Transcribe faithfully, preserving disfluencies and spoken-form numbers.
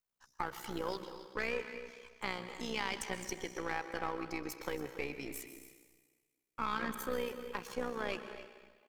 our field, right? And E I tends to get the rap that all we do is play with babies. Honestly, I feel like